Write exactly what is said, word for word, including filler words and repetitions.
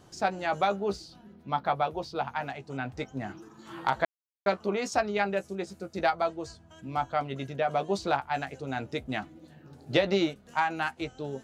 Tulisannya bagus, maka baguslah anak itu nantinya. Akan tulisan yang dia tulis itu tidak bagus, maka menjadi tidak baguslah anak itu nantinya. Jadi anak itu